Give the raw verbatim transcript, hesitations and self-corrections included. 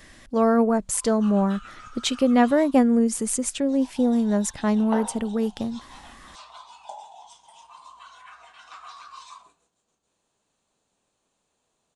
Laura wept still more, but she could never again lose the sisterly feeling those kind words had awakened.